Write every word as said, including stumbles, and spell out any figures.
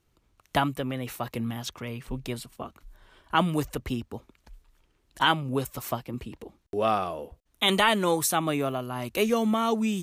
Dump them in a fucking mass grave. Who gives a fuck? I'm with the people. I'm with the fucking people. Wow. And I know some of y'all are like, hey, yo, Maui,